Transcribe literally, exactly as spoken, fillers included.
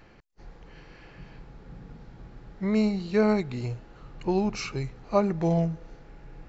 мияги лучший альбом